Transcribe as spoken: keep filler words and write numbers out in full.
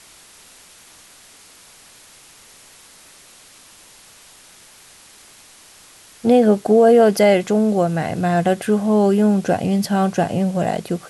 那个锅要在中国买，买了之后用转运仓转运回来就可以。